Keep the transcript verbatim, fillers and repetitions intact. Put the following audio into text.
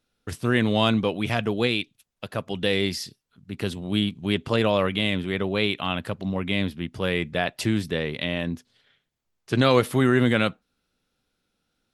we're three and one, but we had to wait a couple days because we, we had played all our games. We had to wait on a couple more games to be played that Tuesday. And to know if we were even going to